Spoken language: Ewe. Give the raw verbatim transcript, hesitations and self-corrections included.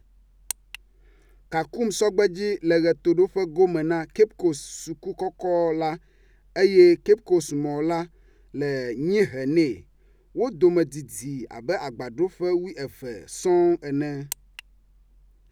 Kakum sɔgbe dzi le ɣetoɖoƒe gome na Cape Coast suku kɔkɔ la eye Cape Coast mɔ la le nyiehe nɛ. Wo dome didi abe agbaɖoƒe wuieve sɔŋ ene.